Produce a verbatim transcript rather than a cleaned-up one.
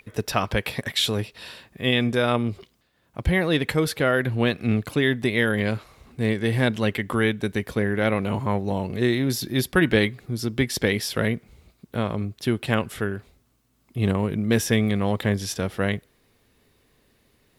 the topic, actually. And um, apparently the Coast Guard went and cleared the area. They they had like a grid that they cleared. I don't know how long. It, it was it was pretty big. It was a big space, right? Um, to account for, you know, missing and all kinds of stuff, right?